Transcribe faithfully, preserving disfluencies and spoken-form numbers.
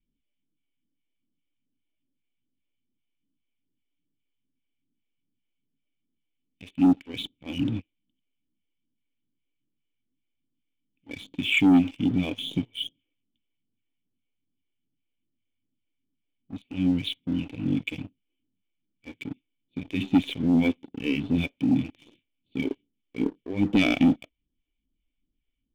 If not responding, rest assured he loves us. It's now responding again. Okay, so this is what is happening. So what I